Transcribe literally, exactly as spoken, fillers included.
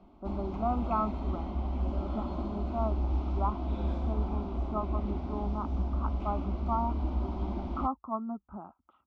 Then they lay down to rest. They were just in the bed, Rat on the table, the dog on the doormat, the cat by the fire, the cock on the perch.